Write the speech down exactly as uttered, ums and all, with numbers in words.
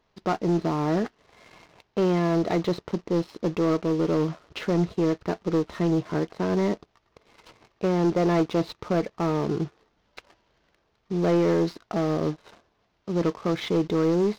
buttons are. And I just put this adorable little trim here. It's got little tiny hearts on it. And then I just put um, layers of little crochet doilies